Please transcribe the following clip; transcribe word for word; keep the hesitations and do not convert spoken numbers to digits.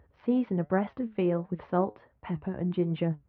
Season a breast of veal with salt, pepper and ginger.